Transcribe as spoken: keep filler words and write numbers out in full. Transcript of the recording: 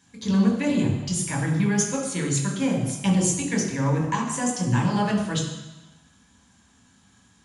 Curriculum with video. Discover Heroes book series for kids and a speakers bureau with access to nine eleven first